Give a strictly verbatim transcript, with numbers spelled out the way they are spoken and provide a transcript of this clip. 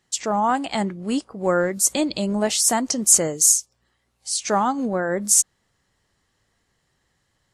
Strong and weak words in English sentences. Strong words.